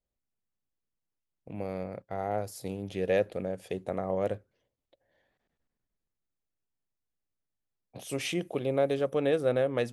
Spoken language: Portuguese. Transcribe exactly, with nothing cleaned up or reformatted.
Uma, ah, sim, direto, né? Feita na hora. Sushi, culinária japonesa, né? Mas